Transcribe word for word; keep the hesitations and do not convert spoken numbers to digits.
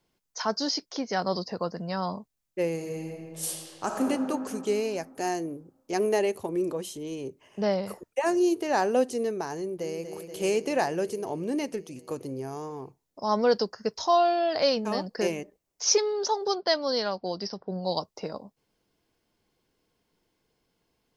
자주 시키지 않아도 되거든요. 네. 아, 근데 또 그게 약간 양날의 검인 것이 네. 고양이들 알러지는 많은데 개들 알러지는 없는 애들도 있거든요. 어, 아무래도 그게 털에 있는 그렇죠? 그 네. 침 성분 때문이라고 어디서 본 것 같아요.